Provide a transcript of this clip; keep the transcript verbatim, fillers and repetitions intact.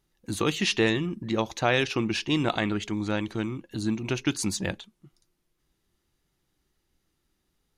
Solche Stellen, die auch Teil schon bestehender Einrichtungen sein können, sind unterstützenswert.